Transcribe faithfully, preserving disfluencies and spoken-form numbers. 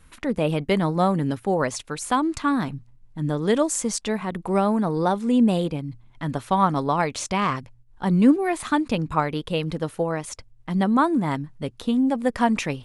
After they had been alone in the forest for some time, and the little sister had grown a lovely maiden, and the fawn a large stag, a numerous hunting party came to the forest, and among them the king of the country.